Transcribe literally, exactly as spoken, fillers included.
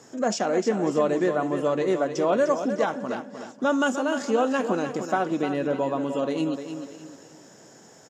و شرایط مضاربه و مضارعه و جعاله رو خوب درک کنن و مثلا خیال نکنن که فرقی بین ربا و مضارعه